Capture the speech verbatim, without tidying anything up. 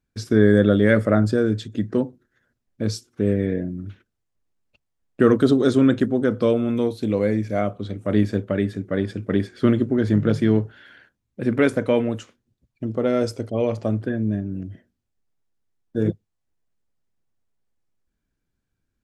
este, de la Liga de Francia de chiquito. Este, yo creo que es, un es un equipo que todo el mundo, si lo ve, dice, ah, pues el París, el París, el París, el París. Es un equipo que siempre ha sido, siempre ha destacado mucho. Siempre ha destacado bastante en, en- de-